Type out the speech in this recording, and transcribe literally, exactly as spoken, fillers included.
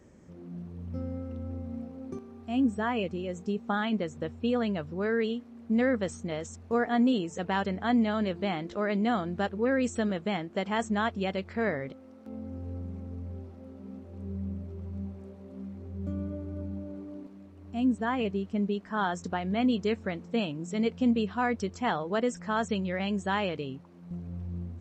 Anxiety is defined as the feeling of worry, nervousness, or unease about an unknown event or a known but worrisome event that has not yet occurred. Anxiety can be caused by many different things, and it can be hard to tell what is causing your anxiety.